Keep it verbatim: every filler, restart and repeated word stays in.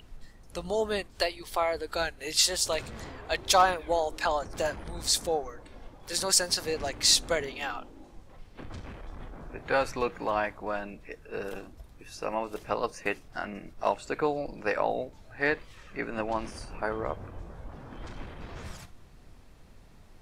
The moment that you fire the gun, it's just like a giant wall of pellets that moves forward. There's no sense of it like spreading out. It does look like when uh, if some of the pellets hit an obstacle, they all hit, even the ones higher up.